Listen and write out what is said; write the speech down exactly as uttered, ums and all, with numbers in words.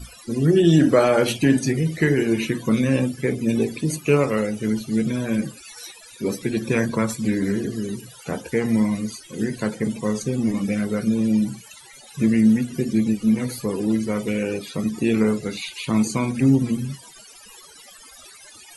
Oui, bah, je te dirais que je connais très bien les pisteurs. Euh, Je me souvenais lorsque j'étais en classe de quatrième, euh, oui, quatrième, troisième, dans les années deux mille huit et deux mille neuf, où ils avaient chanté leur chanson Doumi.